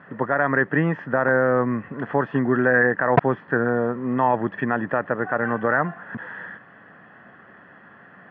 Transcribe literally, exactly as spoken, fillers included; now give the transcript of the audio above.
după care am reprins, dar forcing-urile care au fost nu au avut finalitatea pe care ne-o doream.